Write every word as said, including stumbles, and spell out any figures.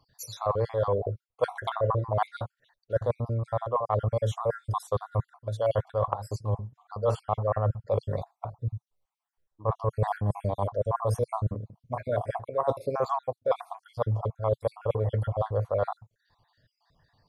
استشعارية وبتحكي عن لغة معينة، لكن لغة عالمية شوية بتوصل مشاعر كده وأحاسيس مقدرش نعبر عنها بالكلام يعني. برضه يعني بدور مثلا إحنا كل واحد فينا ذوق مختلف، مثلا بحب حاجة غير بيحب حاجة،